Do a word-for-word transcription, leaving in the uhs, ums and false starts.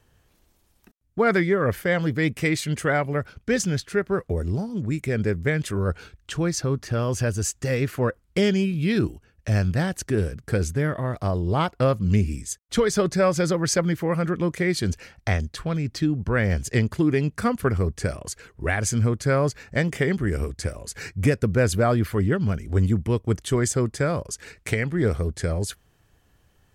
Whether you're a family vacation traveler, business tripper, or long weekend adventurer, Choice Hotels has a stay for any you. And that's good, because there are a lot of me's. Choice Hotels has over seventy-four hundred locations and twenty-two brands, including Comfort Hotels, Radisson Hotels, and Cambria Hotels. Get the best value for your money when you book with Choice Hotels. Cambria Hotels.